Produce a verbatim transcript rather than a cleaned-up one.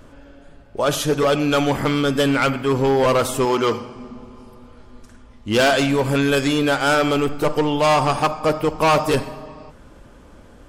وأشهد أن محمدًا عبده ورسوله. يا أيها الذين آمنوا اتقوا الله حق تقاته